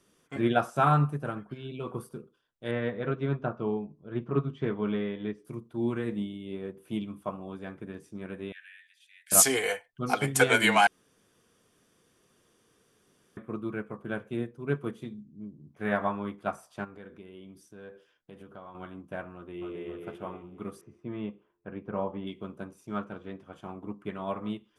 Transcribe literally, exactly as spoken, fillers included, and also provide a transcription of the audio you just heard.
Rilassante, tranquillo, costru ehm, ero diventato riproducevo le le strutture di, ehm, film famosi anche del Signore degli Anelli, eccetera. Sì, Con con i miei all'interno di amici. Produrre proprio le architetture e poi ci mhmm, creavamo i classici Hunger Games e giocavamo all'interno dei facevamo grossissimi ritrovi con tantissima altra gente, facevamo gruppi enormi